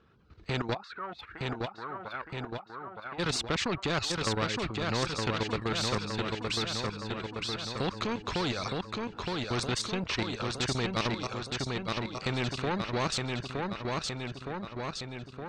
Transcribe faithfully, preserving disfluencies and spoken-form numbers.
In Wascar's in Wascar's in Wascar's yet a special guest arrived from the north to deliver some Holko Koya Holko Koya was the sentry of Tumebami was Tumebami and informed Was and informed Was and informed Was and informed